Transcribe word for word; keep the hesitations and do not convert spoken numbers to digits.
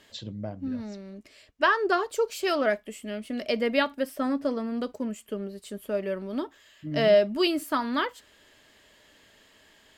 ben biraz. Hmm. Ben daha çok şey olarak düşünüyorum. Şimdi edebiyat ve sanat alanında konuştuğumuz için söylüyorum bunu. Hmm. Ee, bu insanlar